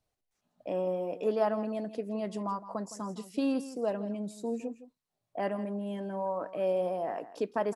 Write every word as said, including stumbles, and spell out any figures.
É, ele era um menino que vinha de uma condição difícil, era um menino sujo, era um menino é, que parecia